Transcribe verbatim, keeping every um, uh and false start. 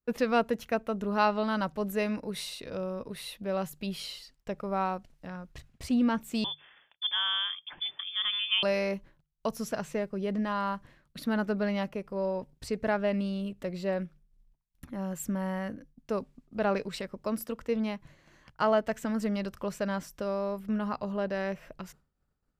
Třeba teďka ta druhá vlna na podzim už, uh, už byla spíš taková uh, přijímací. O co se asi jako jedná, už jsme na to byli nějak jako připravení, takže uh, jsme to brali už jako konstruktivně, ale tak samozřejmě dotklo se nás to v mnoha ohledech a